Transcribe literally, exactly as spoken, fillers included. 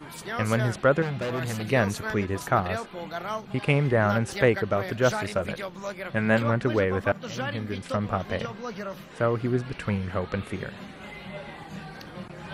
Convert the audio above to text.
And when his brother invited him again to plead his cause, he came down and spake about the justice of it, and then went away without any hindrance from Popeye. So he was between hope and fear.